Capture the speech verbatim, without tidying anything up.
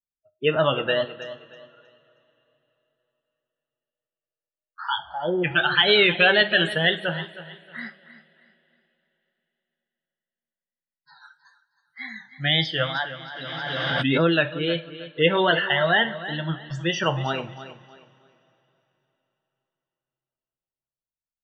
يبقى بغداد. حقيقي فعلا انت اللي سهلته. ماشي يا معلم. بيقول لك ايه ايه هو الحيوان اللي مش بيشرب ميه؟